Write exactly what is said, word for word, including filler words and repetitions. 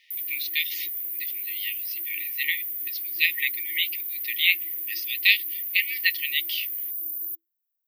Réponse perf, défendu hier aussi par les élus, responsables économiques, hôteliers, restaurateurs, est loin d'être unique.